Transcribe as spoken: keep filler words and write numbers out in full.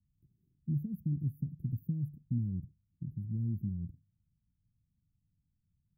And the first one is set to the first mode, which is wave mode.